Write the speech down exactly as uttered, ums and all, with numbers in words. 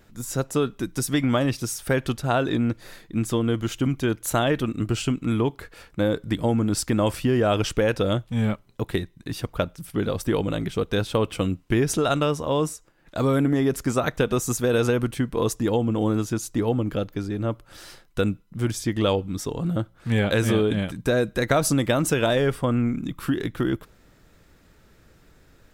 Das hat so, deswegen meine ich, das fällt total in, in so eine bestimmte Zeit und einen bestimmten Look. Ne, The Omen ist genau vier Jahre später. Ja. Okay, ich habe gerade Bilder aus The Omen angeschaut. Der schaut schon ein bisschen anders aus. Aber wenn du mir jetzt gesagt hättest, das wäre derselbe Typ aus The Omen, ohne dass ich jetzt The Omen gerade gesehen habe, dann würde ich es dir glauben, so, ne? Ja, also, ja, ja. da, da gab es so eine ganze Reihe von Cre- Cre-